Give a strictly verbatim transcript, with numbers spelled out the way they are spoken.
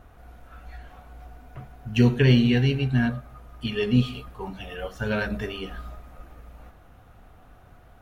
yo creí adivinar, y le dije con generosa galantería: